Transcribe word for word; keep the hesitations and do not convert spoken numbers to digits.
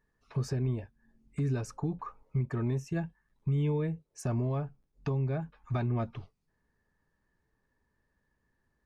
Oceanía: Islas Cook, Micronesia, Niue, Samoa, Tonga, Vanuatu.